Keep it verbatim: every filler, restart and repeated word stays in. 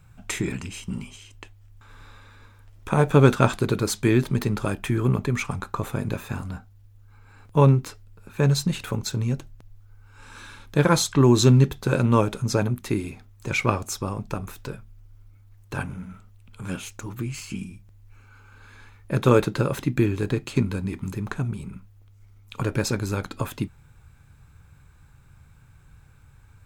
Natürlich nicht. Piper betrachtete das Bild mit den drei Türen und dem Schrankkoffer in der Ferne. Und wenn es nicht funktioniert? Der Rastlose nippte erneut an seinem Tee, der schwarz war und dampfte. Dann wirst du wie sie. Er deutete auf die Bilder der Kinder neben dem Kamin. Oder besser gesagt auf die